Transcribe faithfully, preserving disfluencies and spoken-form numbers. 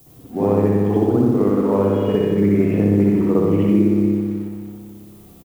was a spoken protocol specification which publicly